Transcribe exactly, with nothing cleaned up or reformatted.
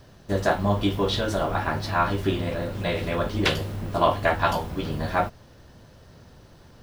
จะจัดมอบกิฟต์วอเชอร์สำหรับอาหารเช้าให้ฟรีในในในวันที่เหลือตลอดการพักของผู้หญิงนะครับ